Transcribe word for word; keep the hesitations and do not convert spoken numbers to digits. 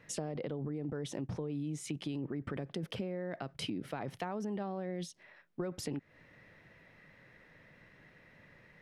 Said it'll reimburse employees seeking reproductive care up to five thousand dollars. Ropes and